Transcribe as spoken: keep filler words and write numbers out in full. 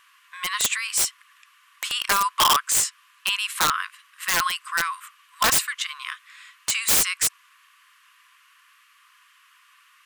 Ministries, P O Box eighty-five, Valley Grove, West Virginia, two six